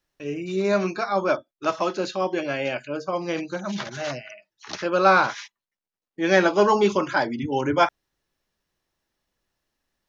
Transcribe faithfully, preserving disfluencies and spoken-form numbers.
ไอ้เหี้ยมึงก็เอาแบบแล้วเขาจะชอบยังไงอ่ะเขาชอบไงมึงก็ทำอย่างนั้นแหละใช่ปะล่ะยังไงเราก็ต้องมีคนถ่ายวิดีโอด้วยปะ